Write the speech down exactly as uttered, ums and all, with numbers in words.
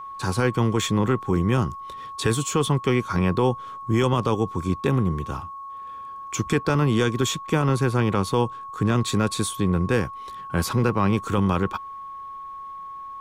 자살 경고 신호를 보이면 재수추어 성격이 강해도 위험하다고 보기 때문입니다. 죽겠다는 이야기도 쉽게 하는 세상이라서 그냥 지나칠 수도 있는데 상대방이 그런 말을